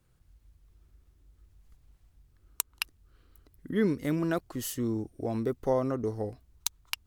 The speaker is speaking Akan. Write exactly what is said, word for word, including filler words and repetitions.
Wim amuna kusuu wɔ bepɔ no do hɔ.